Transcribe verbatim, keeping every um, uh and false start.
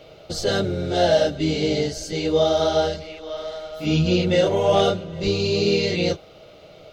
سمى بالسواك فيه من ربي رضا